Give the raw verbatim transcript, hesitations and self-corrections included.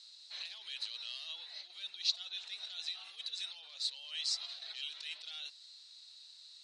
Realmente, Jordan, o governo do estado ele tem trazido muitas inovações, ele tem trazido